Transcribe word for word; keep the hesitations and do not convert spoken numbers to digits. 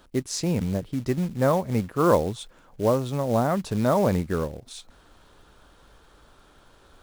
It seemed that he didn't know any girls, wasn't allowed to know any girls.